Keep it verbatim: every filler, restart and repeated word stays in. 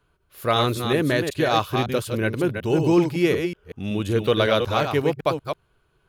France نے match کے آخری دس منٹ میں دو گول کیے۔ مجھے تو لگا تھا کہ وہ پک